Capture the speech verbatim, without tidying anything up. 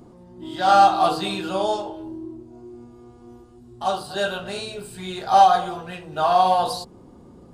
या अजीजो अज़्ज़िरनी फी आयुनिन नास,